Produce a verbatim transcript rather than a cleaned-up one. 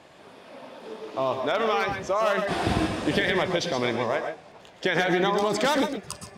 Oh, never mind. Sorry. You can't hear my pitch coming anymore, right? Can't have you know what's coming.